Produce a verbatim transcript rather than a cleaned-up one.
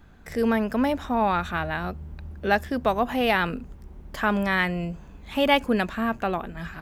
คือมันก็ไม่พออะค่ะแล้วแล้วคือปอก็พยายามทำงานให้ได้คุณภาพตลอดนะคะ